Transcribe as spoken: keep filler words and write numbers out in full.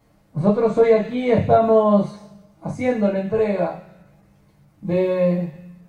Nosotros hoy aquí estamos haciendo la entrega de